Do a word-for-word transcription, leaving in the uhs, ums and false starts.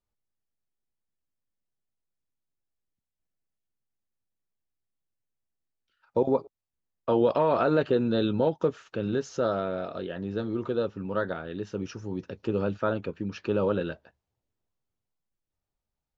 هو هو اه قال لك ان الموقف كان لسه، يعني زي ما بيقولوا كده في المراجعه، لسه بيشوفوا وبيتاكدوا هل فعلا كان في مشكله ولا لا.